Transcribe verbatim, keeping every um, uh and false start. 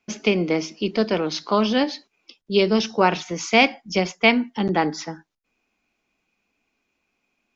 Les tendes i totes les coses, i a dos quarts de set ja estem en dansa.